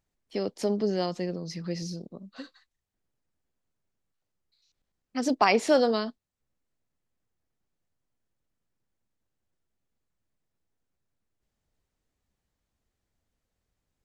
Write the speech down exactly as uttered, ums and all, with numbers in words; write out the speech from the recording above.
就真不知道这个东西会是什么。它是白色的吗？